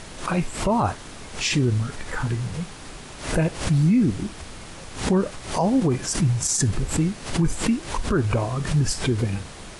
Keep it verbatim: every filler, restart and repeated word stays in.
I thought, she remarked cuttingly, that you were always in sympathy with the upper dog, Mister Van